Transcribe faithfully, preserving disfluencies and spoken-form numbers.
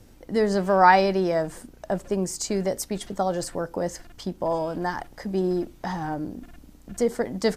There's a variety of, of things too that speech pathologists work with people, and that could be um, different, different